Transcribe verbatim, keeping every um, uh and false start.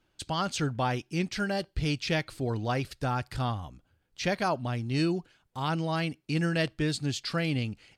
Sponsored by internet paycheck for life dot com. Check out my new online internet business training